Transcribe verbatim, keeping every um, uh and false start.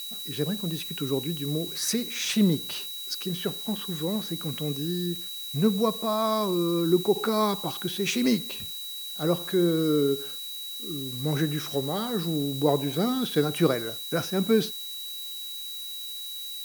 J'aimerais qu'on discute aujourd'hui du mot c'est chimique. Ce qui me surprend souvent, c'est quand on dit ne bois pas euh, le coca parce que c'est chimique. Alors que euh, manger du fromage ou boire du vin, c'est naturel. Alors, c'est un peu